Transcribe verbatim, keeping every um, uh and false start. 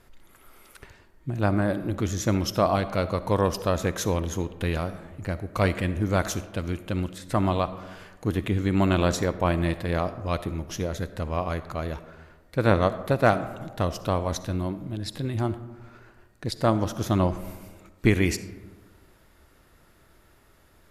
Me elämme nykyisin semmoista aikaa, joka korostaa seksuaalisuutta ja ikään kuin kaiken hyväksyttävyyttä, mutta samalla kuitenkin hyvin monenlaisia paineita ja vaatimuksia asettavaa aikaa. Ja tätä, tätä taustaa vasten on mielestäni ihan, oikeastaan voisiko sanoa, pirist,